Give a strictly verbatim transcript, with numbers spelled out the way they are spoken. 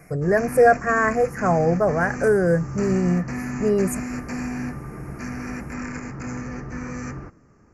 เรื่องเสื้อผ้าให้เขาแบบว่าเออมีมี